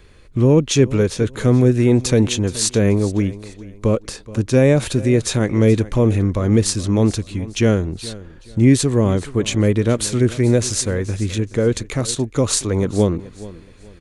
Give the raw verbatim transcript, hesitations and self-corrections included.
Lord Giblet had come with the intention of staying a week, but the day after the attack made upon him by Missus Montacute Jones, news arrived which made it absolutely necessary that he should go to Castle Gosling at once.